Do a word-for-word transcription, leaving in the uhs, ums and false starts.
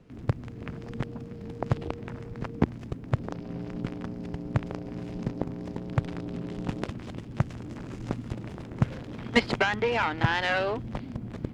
Mister Bundy on nine oh.